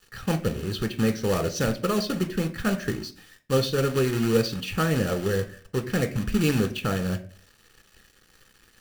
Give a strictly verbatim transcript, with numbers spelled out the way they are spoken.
companies, which makes a lot of sense, but also between countries, most notably the U S and China, where we're kind of competing with China